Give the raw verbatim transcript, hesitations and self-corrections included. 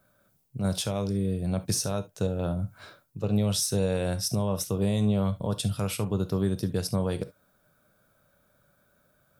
начали написать, вернешься снова в Словению. Очень хорошо будет увидеть тебя снова играть.